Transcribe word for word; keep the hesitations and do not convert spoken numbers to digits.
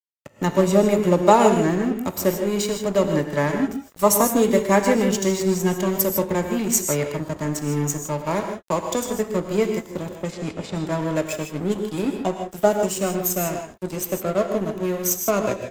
Na poziomie globalnym obserwuje się podobny trend. W ostatniej dekadzie mężczyźni znacząco poprawili swoje kompetencje językowe, podczas gdy kobiety, które wcześniej osiągały lepsze wyniki, od dwa tysiące dwudziestego roku notują spadek